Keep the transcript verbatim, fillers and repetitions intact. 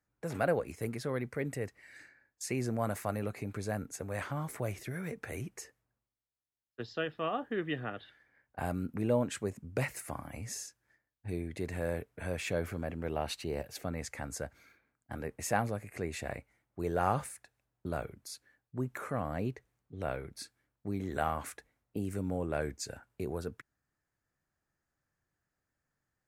Doesn't matter what you think, it's already printed. Season one of Funny Looking Presents, and we're halfway through it, Pete. So far, who have you had? Um, we launched with Beth Fies, who did her, her show from Edinburgh last year, As Funny as Cancer. And it, it sounds like a cliche. We laughed loads. We cried loads. We laughed even more loadser. It was a